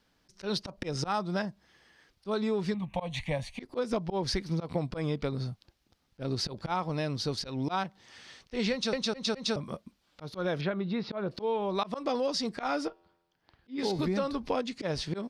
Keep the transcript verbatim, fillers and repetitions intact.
O trânsito tá pesado, né? Tô ali ouvindo o podcast. Que coisa boa, você que nos acompanha aí pelo, pelo seu carro, né? No seu celular. Tem gente, gente, gente, gente Pastor Leve já me disse, olha, tô lavando a louça em casa e escutando o podcast, viu?